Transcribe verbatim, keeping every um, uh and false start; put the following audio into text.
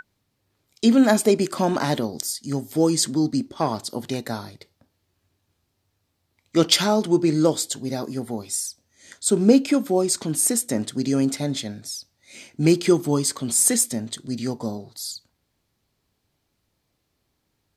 Even as they become adults, your voice will be part of their guide. Your child will be lost without your voice. So make your voice consistent with your intentions. Make your voice consistent with your goals.